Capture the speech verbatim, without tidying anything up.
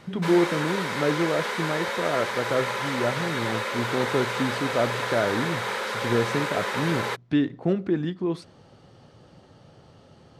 muito boa também, mas eu acho que mais pra, pra caso de arranhão. Enquanto aqui, se o cabo de cair, se tiver sem capinha, pe- com película ou